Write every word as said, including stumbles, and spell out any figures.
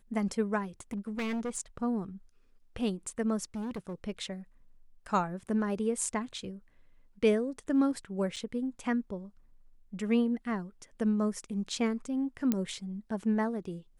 than to write the grandest poem, paint the most beautiful picture, carve the mightiest statue, build the most worshipping temple, dream out the most enchanting commotion of melody